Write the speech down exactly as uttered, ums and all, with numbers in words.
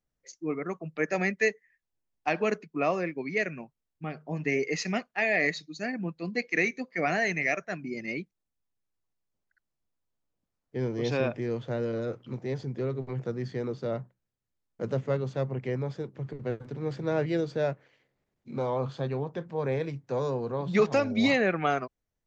y volverlo completamente algo articulado del gobierno. Man, donde ese man haga eso, tú sabes el montón de créditos que van a denegar también, ¿eh? Y no O tiene sea, sentido, o sea, de verdad, no tiene sentido lo que me estás diciendo, o sea, what the fuck, o sea, porque no hace, porque Petro no hace nada bien, o sea, no, o sea, yo voté por él y todo, bro, o sea, yo también, what? hermano.